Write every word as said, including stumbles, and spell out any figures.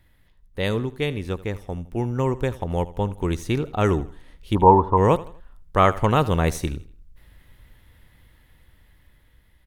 তেওঁলোকে নিজকে সম্পূৰ্ণৰূপে সমৰ্পণ কৰিছিল আৰু শিৱৰ ওচৰত প্ৰাৰ্থনা জনাইছিল।